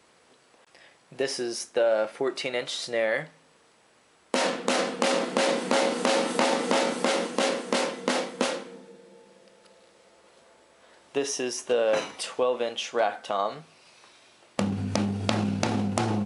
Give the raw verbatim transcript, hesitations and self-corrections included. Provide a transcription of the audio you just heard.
This is the fourteen inch snare. This is the twelve inch rack tom.